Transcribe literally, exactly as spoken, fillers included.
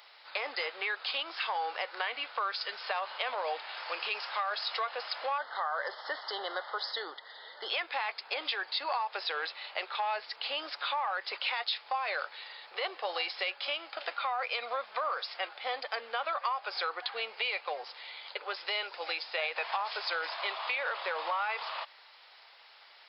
ended near King's home at ninety-first and South Emerald when King's car struck a squad car assisting in the pursuit. The impact injured two officers and caused King's car to catch fire. Then police say King put the car in reverse and pinned another officer between vehicles. It was then, police say, that officers, in fear of their lives,